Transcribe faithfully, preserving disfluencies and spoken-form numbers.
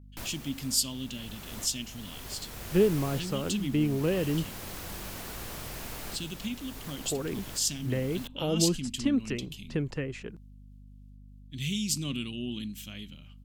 should be consolidated and centralised. Then my they son, be being led in... So the people approached the prophet Samuel nay, and asked him to anoint a king. Temptation. And he's not at all in favour.